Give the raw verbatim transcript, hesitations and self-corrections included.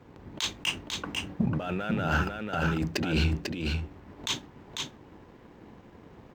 Banana, banana on a tree, tree.